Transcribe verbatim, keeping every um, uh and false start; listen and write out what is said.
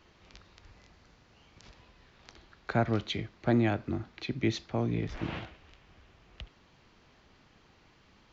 Короче, понятно, ты бесполезная.